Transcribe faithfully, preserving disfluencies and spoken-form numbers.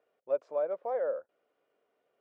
Let's light a fire.